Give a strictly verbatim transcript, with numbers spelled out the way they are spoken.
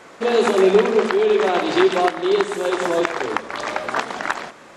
Halleluja, Frühling, die Skifahren, Lies, zwei, zwei,